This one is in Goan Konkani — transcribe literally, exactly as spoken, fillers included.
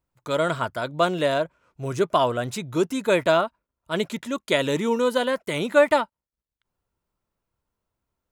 उपकरण हाताक बांदल्यार म्हज्या पावलांची गती कळटा आनी कितल्यो कॅलरी उण्यो जाल्यात तेंय कळटा.